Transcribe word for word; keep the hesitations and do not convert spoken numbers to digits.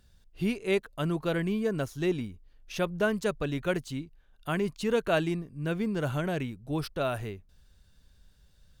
ही एक अनुकरणीय नसलेली, शब्दांच्या पलीकडची आणि चिरकालीन नवीन राहणारी गोष्ट आहे.